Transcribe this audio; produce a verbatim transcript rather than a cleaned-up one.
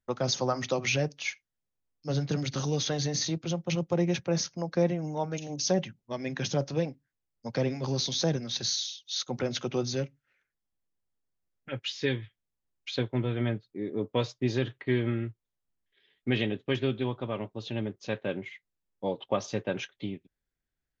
por acaso falamos de objetos, mas em termos de relações em si, por exemplo, as raparigas parece que não querem um homem sério, um homem que as trate bem. Não querem uma relação séria. Não sei se, se compreendes o que eu estou a dizer. Eu percebo, percebo completamente. Eu eu posso dizer que, hum, imagina, depois de eu, de eu acabar um relacionamento de sete anos, ou de quase sete anos que tive,